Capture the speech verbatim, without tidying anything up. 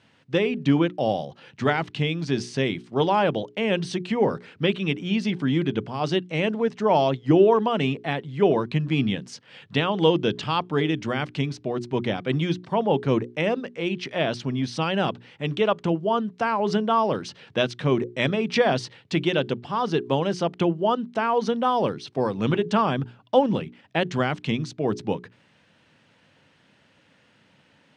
They do it all. DraftKings is safe, reliable, and secure, making it easy for you to deposit and withdraw your money at your convenience. Download the top-rated DraftKings Sportsbook app and use promo code M H S when you sign up and get up to one thousand dollars. That's code M H S to get a deposit bonus up to one thousand dollars for a limited time only at DraftKings Sportsbook.